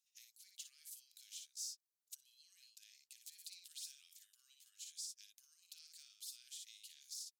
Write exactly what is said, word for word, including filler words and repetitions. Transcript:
Quick dry foam cushions. For Memorial Day, get fifteen percent off your Burrow purchase at burrow dot com slash acast.